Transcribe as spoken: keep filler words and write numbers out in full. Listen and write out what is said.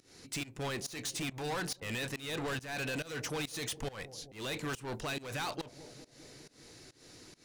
eighteen points, sixteen boards, and Anthony Edwards added another twenty-six points. The Lakers were playing without LeBron.